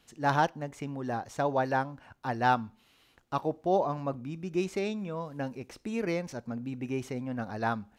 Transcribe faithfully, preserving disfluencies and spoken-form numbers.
Lahat nagsimula sa walang alam. Ako po ang magbibigay sa inyo ng experience at magbibigay sa inyo ng alam.